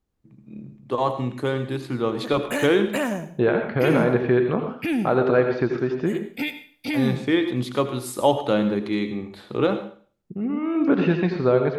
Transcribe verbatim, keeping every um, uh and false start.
Dortmund, Köln, Düsseldorf. Ich glaube Köln. Ja, Köln, eine fehlt noch. Alle drei bis jetzt richtig. Eine fehlt und ich glaube, das ist auch da in der Gegend, oder? Hm, würde ich jetzt nicht so sagen. Es